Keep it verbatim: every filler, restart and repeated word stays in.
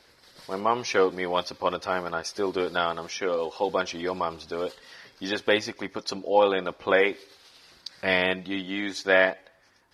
My mum showed me once upon a time, and I still do it now, and I'm sure a whole bunch of your mums do it. You just basically put some oil in a plate, and you use that